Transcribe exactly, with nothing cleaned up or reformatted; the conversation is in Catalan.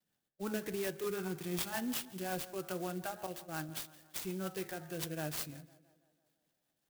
Una criatura de tres anys ja es pot aguantar pels bancs, si no té cap desgràcia.